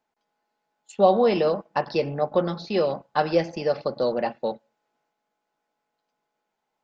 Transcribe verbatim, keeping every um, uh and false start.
Su abuelo, a quien no conoció, había sido fotógrafo.